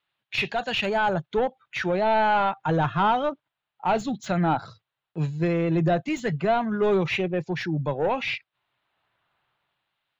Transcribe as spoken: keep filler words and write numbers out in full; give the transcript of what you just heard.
כשקטש היה על הטופ, כשהוא היה על ההר, אז הוא צנח. ולדעתי זה גם לא יושב איפשהו בראש.